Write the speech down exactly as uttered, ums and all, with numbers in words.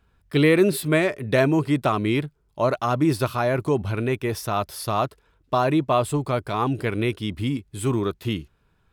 Clearance میں ڈیموں کی تعمیر اور آبی ذخائر کو بھرنے کے ساتھ ساتھ پاری پاسوں کا کام کرنے کی بھی ضرورت تھی۔